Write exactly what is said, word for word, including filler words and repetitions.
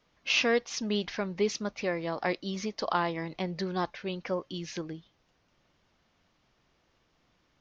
Shirts made from this material are easy to iron and do not wrinkle easily.